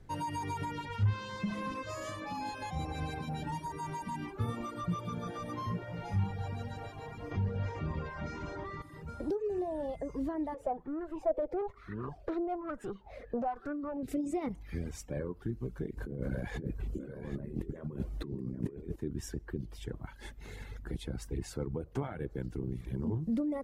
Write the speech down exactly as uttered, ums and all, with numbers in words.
Domnule Van Dansel, nu vi se petund în emoții, doar tu un bun frizer. Stai o clipă, cred că înaintea mă tun, trebuie să cânt ceva, căci asta e sărbătoare pentru mine, nu? Dumneata